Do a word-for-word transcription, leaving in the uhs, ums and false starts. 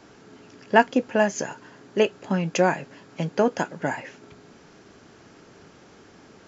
Lucky Plaza Lakepoint Drive and Toh Tuck Drive